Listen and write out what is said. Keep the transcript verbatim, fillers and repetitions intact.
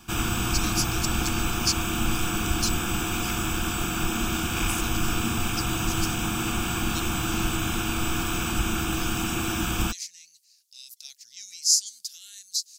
Sometimes